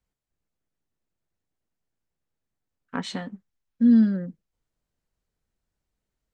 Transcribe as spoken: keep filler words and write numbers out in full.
爬山。嗯